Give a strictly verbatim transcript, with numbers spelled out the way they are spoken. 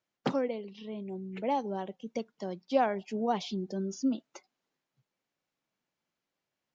Por el renombrado arquitecto George Washington Smith.